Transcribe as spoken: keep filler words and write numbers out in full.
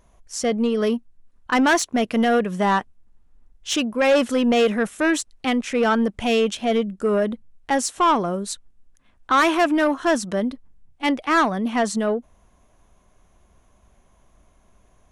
said Neely. "I must make a note of that." She gravely made her first entry on the page headed "Good" as follows: "I have no husband, and Alan has no